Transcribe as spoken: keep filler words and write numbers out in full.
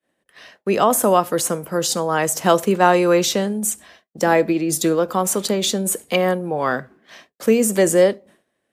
We also offer some personalized health evaluations, diabetes doula consultations, and more. Please visit